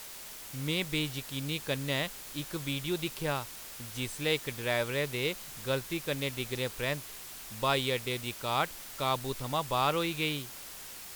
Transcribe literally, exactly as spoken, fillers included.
में बेयकीनी कन्नै इक वीडियो दिक्खेआ जिसलै इक ड्राइवरै दे गलती कन्नै डिग्गने परैंत्त ब्हाई अड्डे दी कार्ट काबू थमां बाह्‌र होई गेई।